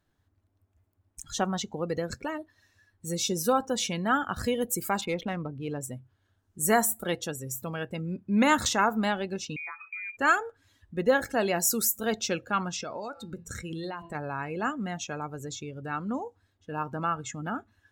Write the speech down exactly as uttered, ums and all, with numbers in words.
עכשיו מה שקורה בדרך כלל, זה שזאת השינה הכי רציפה שיש להם בגיל הזה. זה הסטרץ' הזה, זאת אומרת, הם מעכשיו, מהרגע שהייתם, בדרך כלל יעשו סטרץ' של כמה שעות בתחילת הלילה, מהשלב הזה שהרדמנו, של ההרדמה הראשונה,